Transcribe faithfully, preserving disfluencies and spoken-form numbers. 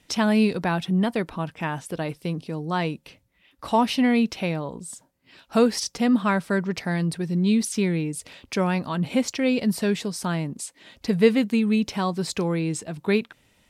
tell you about another podcast that I think you'll like, Cautionary Tales. Host Tim Harford returns with a new series drawing on history and social science to vividly retell the stories of great